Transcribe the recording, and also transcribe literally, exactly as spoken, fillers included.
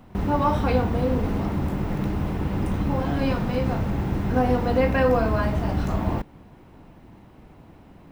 เพราะว่าเขายังไม่รู้เพราะว่าเรายังไม่แบบเรายังไม่ได้ไปโวยวายใส่เขา